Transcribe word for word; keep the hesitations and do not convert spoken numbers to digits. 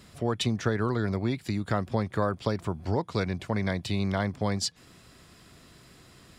Four-team trade earlier in the week. The UConn point guard played for Brooklyn in twenty nineteen, nine points,